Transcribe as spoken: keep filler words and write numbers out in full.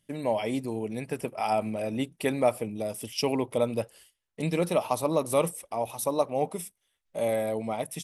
المواعيد وان انت تبقى م- ليك كلمه في ال- في الشغل والكلام ده. انت دلوقتي لو حصل لك ظرف او حصل لك موقف آه وما عرفتش